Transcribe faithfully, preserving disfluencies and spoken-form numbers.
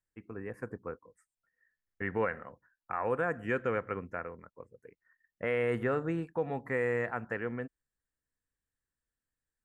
Tipo de ese tipo de cosas. Y bueno, ahora yo te voy a preguntar una cosa a ti. Eh, yo vi como que anteriormente